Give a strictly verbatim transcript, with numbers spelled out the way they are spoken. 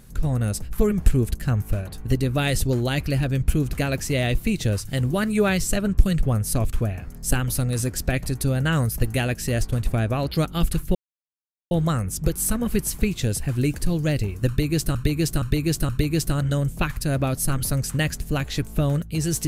corners for improved comfort. The device will likely have improved Galaxy A I features and One U I seven point one software. Samsung is expected to announce the Galaxy S twenty-five Ultra after four months, but some of its features have leaked already. The biggest, biggest, biggest, biggest unknown factor about Samsung's next flagship phone is its